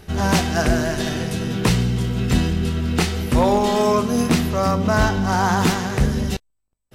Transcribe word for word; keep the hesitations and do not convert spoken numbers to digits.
Falling from my eyes.